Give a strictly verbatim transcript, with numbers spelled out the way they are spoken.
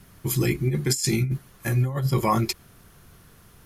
of Lake Nipissing and north of Ontario.